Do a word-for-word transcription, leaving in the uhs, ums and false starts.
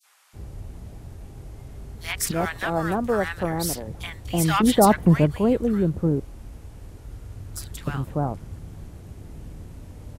Next are a number of parameters, and these options are greatly improved in twelve.